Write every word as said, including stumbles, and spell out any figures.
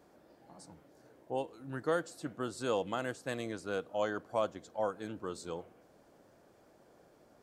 Awesome. Well, in regards to Brazil, my understanding is that all your projects are in Brazil.